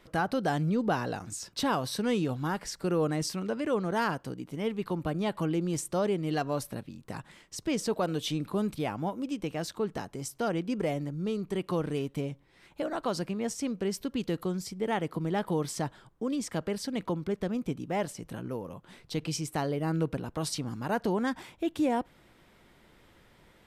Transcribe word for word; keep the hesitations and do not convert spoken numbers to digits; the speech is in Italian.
da New Balance. Ciao, sono io, Max Corona, e sono davvero onorato di tenervi compagnia con le mie storie nella vostra vita. Spesso quando ci incontriamo mi dite che ascoltate storie di brand mentre correte. È una cosa che mi ha sempre stupito, è considerare come la corsa unisca persone completamente diverse tra loro. C'è chi si sta allenando per la prossima maratona e chi ha